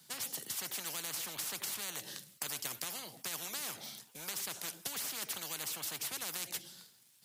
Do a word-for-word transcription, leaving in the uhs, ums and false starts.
C'est une relation sexuelle avec un parent, père ou mère, mais ça peut aussi être une relation sexuelle avec